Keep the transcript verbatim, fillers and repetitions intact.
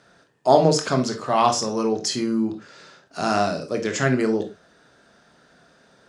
almost comes across a little too uh, like they're trying to be a little